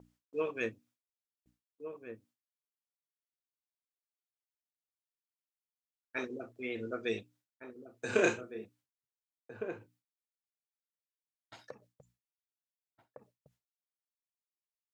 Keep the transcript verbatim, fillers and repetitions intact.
Vou ver, vou ver. Ai, nada a ver, nada a ver. Ai, nada nada a ver.